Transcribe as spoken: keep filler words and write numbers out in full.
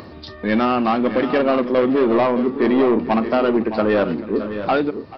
ஏன்னா நாங்க படிக்கிற காலத்துல வந்து இதெல்லாம் வந்து பெரிய ஒரு பணக்கார வீட்டு கலையா இருந்துச்சு. அதுக்கு